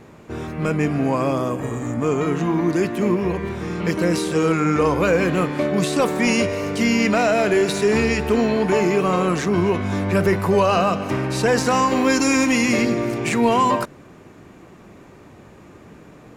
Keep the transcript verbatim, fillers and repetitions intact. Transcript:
Ma mémoire me joue des tours. Était-ce Lorraine ou Sophie qui m'a laissé tomber un jour? J'avais quoi, seize ans et demi, jouant